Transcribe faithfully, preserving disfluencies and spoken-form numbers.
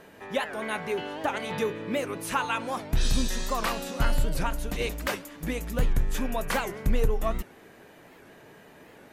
यातना देऊ तानी देऊ मेरो छाला म रुन्छु कराउँछु आँसु झार्छु एक्लै बेग्लै छु म जाऊ मेरो